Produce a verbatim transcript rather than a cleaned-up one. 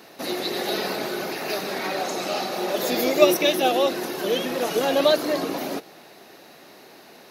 Si vous voulez, on se casse, là, on va. On est là,